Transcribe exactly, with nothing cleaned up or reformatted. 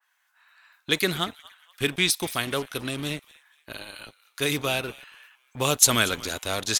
लेकिन हाँ, फिर भी इसको फाइंड आउट करने में अ, कई बार बहुत समय लग जाता है और जिस